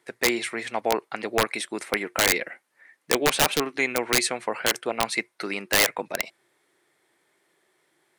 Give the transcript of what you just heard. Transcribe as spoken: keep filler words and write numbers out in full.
the pay is reasonable, and the work is good for your career. There was absolutely no reason for her to announce it to the entire company.